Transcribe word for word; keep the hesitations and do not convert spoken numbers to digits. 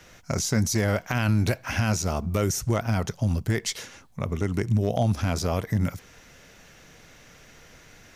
Asensio and Hazard both were out on the pitch. We'll have a little bit more on Hazard in